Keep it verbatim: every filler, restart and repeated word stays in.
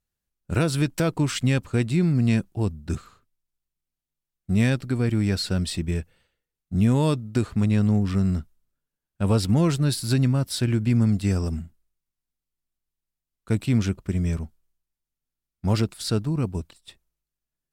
Разве так уж необходим мне отдых? Нет, говорю я сам себе, не отдых мне нужен, а возможность заниматься любимым делом. Каким же, к примеру? Может, в саду работать?